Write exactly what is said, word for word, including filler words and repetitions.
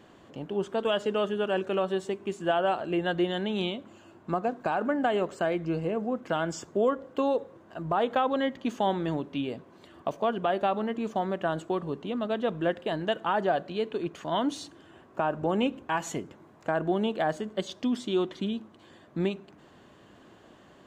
तो उसका तो एसिडोसिस और एल्कलोसिस से किस ज़्यादा लेना देना नहीं है, मगर कार्बन डाइऑक्साइड जो है वो ट्रांसपोर्ट तो बाइकार्बोनेट की फॉर्म में होती है, ऑफ कोर्स बाइकार्बोनेट की फॉर्म में ट्रांसपोर्ट होती है, मगर जब ब्लड के अंदर आ जाती है तो it forms carbonic acid. Carbonic acid H two C O three में